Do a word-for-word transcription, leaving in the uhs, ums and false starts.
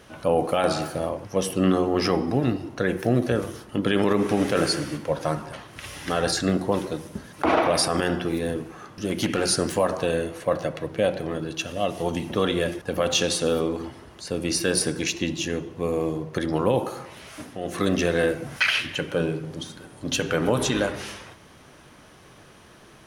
ca ocazie, că a fost un, un joc bun, trei puncte. În primul rând, punctele sunt importante. Mai ales ținând cont că clasamentul e, echipele sunt foarte, foarte apropiate una de cealaltă. O victorie te face să, să visezi, să câștigi primul loc. O înfrângere începe, începe emoțiile.